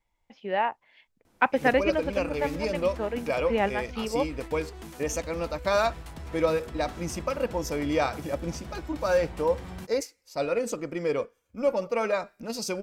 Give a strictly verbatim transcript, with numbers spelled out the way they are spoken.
ciudad. A Y pesar de después que la termina nosotros no seamos un revendiendo, emisor claro, industrial eh, masivo. así después le sacan una tajada. Pero la principal responsabilidad y la principal culpa de esto es San Lorenzo, que primero no controla, no se asegura